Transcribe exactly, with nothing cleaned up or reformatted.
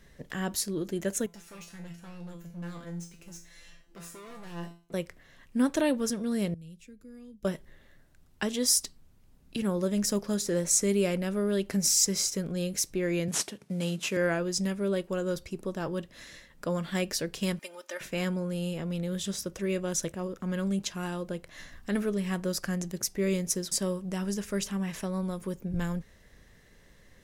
Absolutely. That's like the first time I fell in love with mountains, because before that, like, not that I wasn't really a nature girl, but I just, you know, living so close to the city, I never really consistently experienced nature. I was never like one of those people that would go on hikes or camping with their family. I mean, it was just the three of us. Like, I, I'm an only child. Like, I never really had those kinds of experiences. So that was the first time I fell in love with mountains.